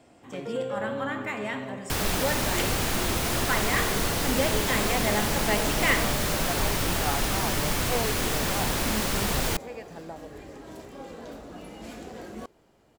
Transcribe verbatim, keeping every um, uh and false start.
Jadi orang-orang kaya harus berbuat baik supaya menjadi kaya dalam kebajikan.